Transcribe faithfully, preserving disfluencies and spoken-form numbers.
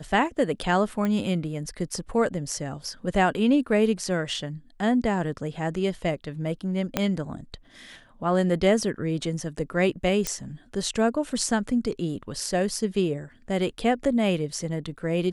The fact that the California Indians could support themselves without any great exertion undoubtedly had the effect of making them indolent, while in the desert regions of the Great Basin the struggle for something to eat was so severe that it kept the natives in a degraded